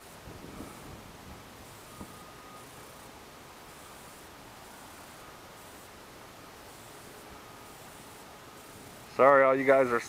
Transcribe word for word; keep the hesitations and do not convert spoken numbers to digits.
Sorry, all you guys are